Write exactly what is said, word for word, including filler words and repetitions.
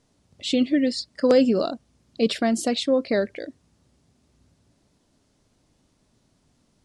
She introduced Caligula, a transsexual character.